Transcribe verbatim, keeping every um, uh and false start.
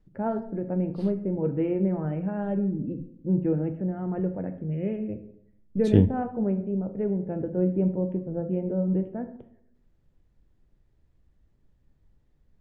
caos, pero también como el temor de me va a dejar y, y yo no he hecho nada malo para que me deje. Yo le Sí. estaba como encima preguntando todo el tiempo qué estás haciendo, dónde estás.